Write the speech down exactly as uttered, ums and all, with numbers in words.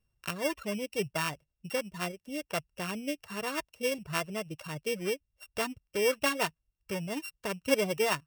Out होने के बाद जब भारतीय कप्तान ने खराब खेल भावना दिखाते हुए स्टंप तोड़ डाला तो मैं स्तब्ध रह गया।